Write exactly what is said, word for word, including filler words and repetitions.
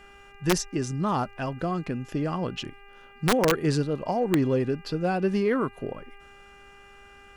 This is not Algonquin theology, nor is it at all related to that of the Iroquois.